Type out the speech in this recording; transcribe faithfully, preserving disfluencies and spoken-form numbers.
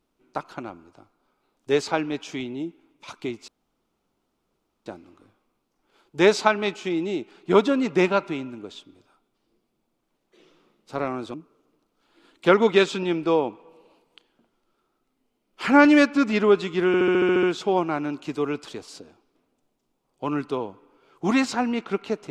딱 하나입니다. 내 삶의 주인이 밖에 있지 않는 거예요. 내 삶의 주인이 여전히 내가 돼 있는 것입니다. 사랑하는 성, 결국 예수님도 하나님의 뜻 이루어지기를 소원하는 기도를 드렸어요. 오늘도 우리의 삶이 그렇게